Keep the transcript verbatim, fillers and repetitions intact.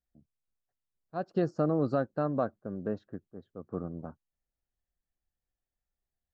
Kaç kez sana uzaktan baktım beş kırk beş vapurunda.